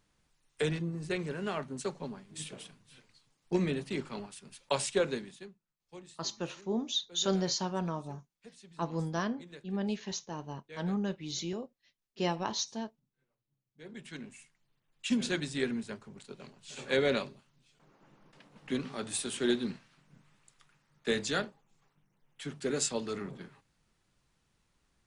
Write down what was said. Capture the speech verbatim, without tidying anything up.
Elinizden geleni ardınıza koymayın istiyorsanız. Bu milleti yıkamazsınız. Asker de bizim. Els perfums són de saba nova, abundant i manifestada en una visió que abasta. Ve bütünüz. Kimse bizi yerimizden kıpırdatamaz. Evelallah. Dün hadiste söyledim. Deccal Türklere saldırır diyor.